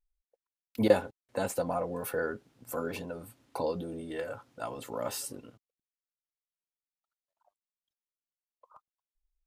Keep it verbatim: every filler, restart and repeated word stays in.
Yeah, that's the Modern Warfare version of Call of Duty. Yeah, that was Rust and